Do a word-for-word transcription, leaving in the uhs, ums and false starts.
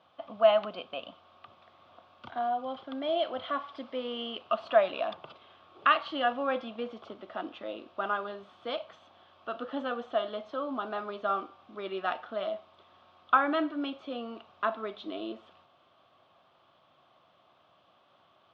where would it be? Uh, well, for me, it would have to be Australia. Actually, I've already visited the country when I was six, but because I was so little, my memories aren't really that clear. I remember meeting Aborigines